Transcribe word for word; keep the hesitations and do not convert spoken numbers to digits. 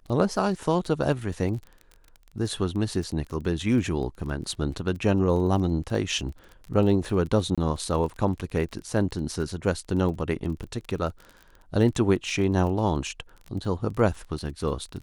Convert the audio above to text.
unless I thought of everything." This was Missus Nickleby's usual commencement of a general lamentation, running through a dozen or so of complicated sentences addressed to nobody in particular, and into which she now launched until her breath was exhausted.